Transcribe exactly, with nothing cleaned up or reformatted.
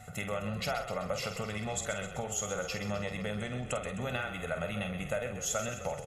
Lo ha annunciato l'ambasciatore di Mosca nel corso della cerimonia di benvenuto alle due navi della Marina Militare russa nel porto